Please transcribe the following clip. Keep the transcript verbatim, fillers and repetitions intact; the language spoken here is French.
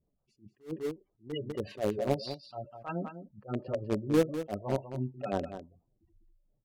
les défaillances afin d'intervenir avant une parade.